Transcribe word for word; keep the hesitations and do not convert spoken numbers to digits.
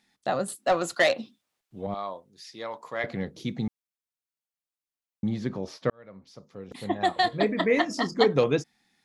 that was that was great. Wow, the Seattle Kraken are keeping musical stardom for, for now. maybe maybe this is good though. This